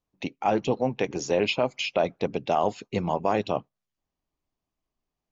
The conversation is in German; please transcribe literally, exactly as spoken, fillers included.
Die Alterung der Gesellschaft steigt der Bedarf immer weiter.